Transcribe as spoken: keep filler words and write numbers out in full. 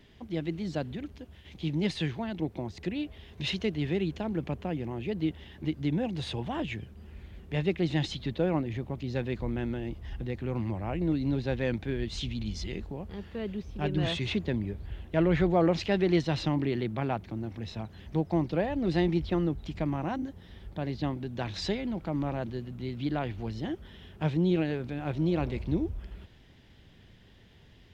Il y avait des adultes qui venaient se joindre aux conscrits, mais c'était des véritables batailles rangées, des, des, des meurtres sauvages. Et avec les instituteurs, je crois qu'ils avaient quand même, avec leur morale, ils nous, ils nous avaient un peu civilisés, quoi. Un peu adouci. Adouci, c'était mieux. Et alors je vois, lorsqu'il y avait les assemblées, les balades qu'on appelait ça, au contraire, nous invitions nos petits camarades, par exemple d'Arcey, nos camarades des villages voisins, à venir, à venir avec nous.